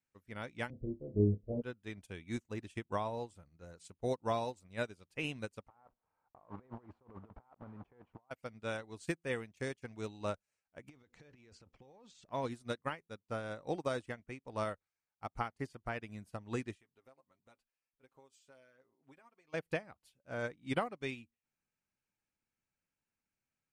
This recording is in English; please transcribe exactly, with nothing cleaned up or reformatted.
of, you know, young people being appointed into youth leadership roles and uh, support roles. And, you know, there's a team that's a part of every sort of department in church life. And uh, we'll sit there in church and we'll uh, give a courteous applause. Oh, isn't it great that uh, all of those young people are, are participating in some leadership development? But, but of course, uh, we don't want to be left out. Uh, you don't want to be